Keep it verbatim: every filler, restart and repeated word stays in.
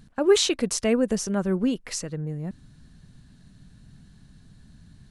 I wish she could stay with us another week, said Amelia.